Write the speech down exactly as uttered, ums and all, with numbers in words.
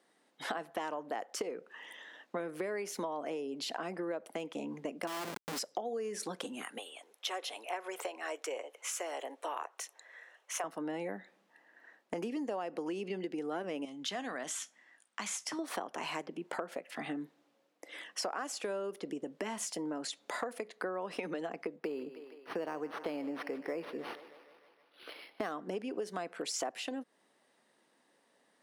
I've battled that too. From a very small age, I grew up thinking that God was always looking at me and judging everything I did, said, and thought. Sound familiar? And even though I believed him to be loving and generous, I still felt I had to be perfect for him. So I strove to be the best and most perfect girl human I could be so that I would stay in his good graces. Now, maybe it was my perception of